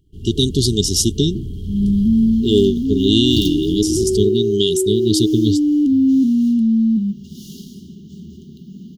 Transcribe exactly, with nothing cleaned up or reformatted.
¿Qué tanto se necesitan? Eh, por ahí a veces estorban más, ¿no? No sé cómo es.